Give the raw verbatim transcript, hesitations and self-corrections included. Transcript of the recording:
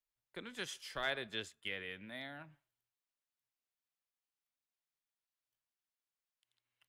Gonna just try to just get in there.